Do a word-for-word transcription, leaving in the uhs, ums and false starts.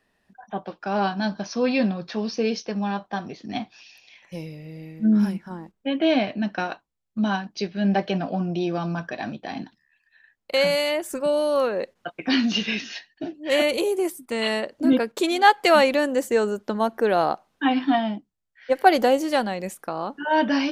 高さとか、なんかそういうのを調整してもらったんですね。へえ、はうん。いはい。それで、なんか、まあ自分だけのオンリーワン枕みたいな感じえー、すごい。だって感じです。えー、いいですね。なんね、か気になってはいるんですよ、ずっと枕。はいはい。やっぱり大事じゃないですか？ああ、大